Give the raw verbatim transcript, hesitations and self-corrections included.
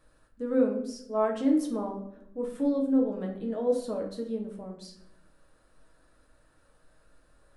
The rooms, large and small, were full of noblemen in all sorts of uniforms.